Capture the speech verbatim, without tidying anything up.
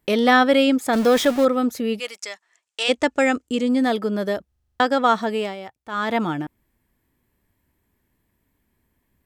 എല്ലാവരെയും സന്തോഷപൂർവ്വം സ്വീകരിച്ച് ഏത്തപ്പഴം ഇരിഞ്ഞു നൽകുന്നത് പതാകവാഹകയായ താരമാണ്